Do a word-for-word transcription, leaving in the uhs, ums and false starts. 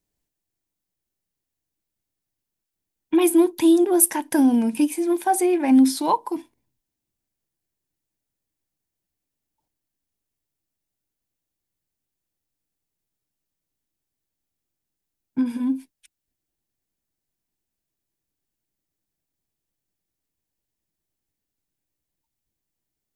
Mas não tem duas katanas. O que que vocês vão fazer? Vai no soco? Uhum.